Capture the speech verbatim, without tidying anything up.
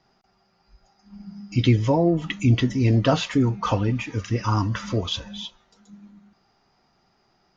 It evolved into the Industrial College of the Armed Forces.